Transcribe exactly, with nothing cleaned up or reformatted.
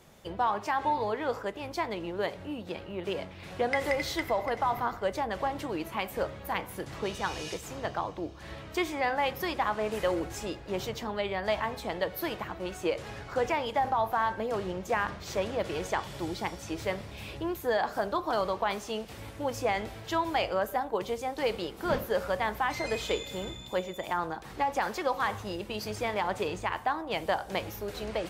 引爆扎波罗热核电站的舆论愈演愈烈，人们对是否会爆发核战的关注与猜测再次推向了一个新的高度。这是人类最大威力的武器，也是成为人类安全的最大威胁。核战一旦爆发，没有赢家，谁也别想独善其身。因此，很多朋友都关心，目前中美俄三国之间对比各自核弹发射的水平会是怎样呢？那讲这个话题，必须先了解一下当年的美苏军备